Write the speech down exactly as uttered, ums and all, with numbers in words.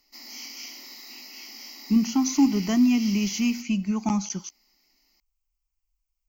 Une chanson de Daniel Léger figurant sur